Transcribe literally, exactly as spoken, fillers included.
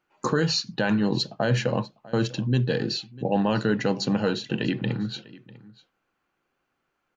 Chris Daniels Eicher hosted middays, while Margo Johnson hosted evenings.